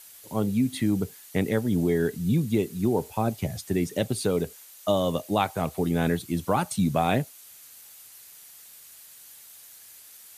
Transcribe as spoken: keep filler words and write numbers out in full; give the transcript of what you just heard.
on YouTube and everywhere you get your podcast. Today's episode of Locked On forty-niners is brought to you by